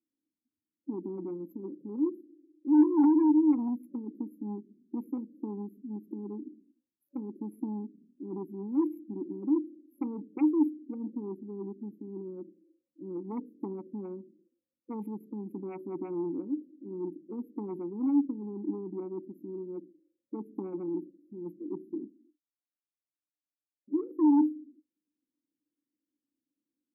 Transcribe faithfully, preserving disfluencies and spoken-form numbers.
Trabalhou oito anos e não era status receptors instead status originals created. So this is one place where you can see that uh, which partner is responsible for doing what, and if there's a running problem, you'll be able to see that which program has the issue.